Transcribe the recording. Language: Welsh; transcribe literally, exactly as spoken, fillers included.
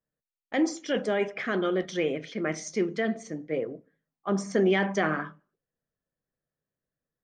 Yn strydoedd canol y dref lle mae'r stiwdents yn byw, ond syniad da.